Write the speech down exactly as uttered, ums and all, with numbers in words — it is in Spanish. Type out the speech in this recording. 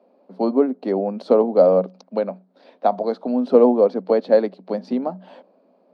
fútbol que un solo jugador, bueno, tampoco es como un solo jugador se puede echar el equipo encima,